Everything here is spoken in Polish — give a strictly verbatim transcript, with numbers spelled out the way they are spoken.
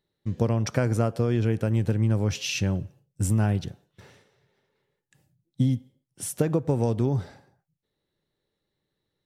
po rączkach za to, jeżeli ta nieterminowość się znajdzie. I z tego powodu